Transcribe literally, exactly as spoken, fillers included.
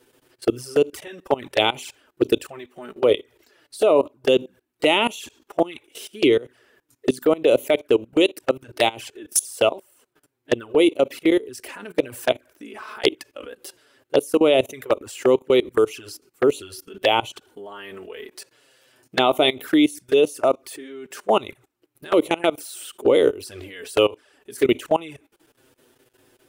So this is a ten point dash with the twenty point weight. So the dash point here is going to affect the width of the dash itself, and the weight up here is kind of going to affect the height of it. That's the way I think about the stroke weight versus, versus the dashed line weight. Now if I increase this up to twenty, now we kind of have squares in here. So it's going to be twenty